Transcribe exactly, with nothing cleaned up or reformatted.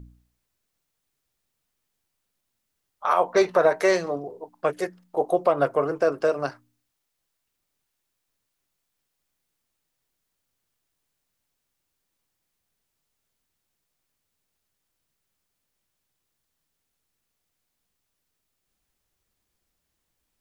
Ah, ok, ¿para qué? ¿Para qué ocupan la corriente alterna?